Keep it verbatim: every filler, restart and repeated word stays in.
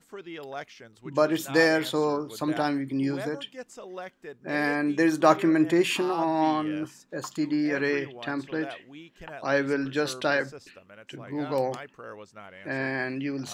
for the elections, which but it's there, so sometime we can use it. Elected, and there's documentation on S T D array template. So I will just type to Google, and you will